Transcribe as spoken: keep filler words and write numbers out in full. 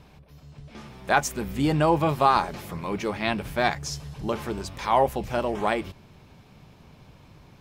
That's the Villanova Vibe from Mojo Hand Effects. Look for this powerful pedal right here.